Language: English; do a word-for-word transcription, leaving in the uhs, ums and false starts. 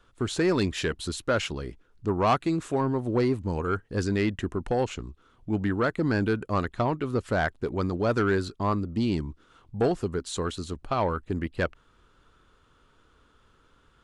For sailing ships especially, the rocking form of wave motor as an aid to propulsion will be recommended on account of the fact that when the weather is on the beam, both of its sources of power can be kept